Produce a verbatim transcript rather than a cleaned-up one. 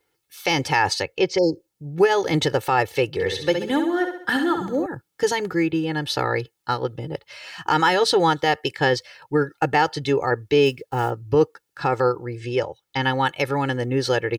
fantastic. It's a well into the five figures. But you know what? I want more because I'm greedy and I'm sorry. I'll admit it. Um, I also want that because we're about to do our big uh, book cover reveal. And I want everyone in the newsletter to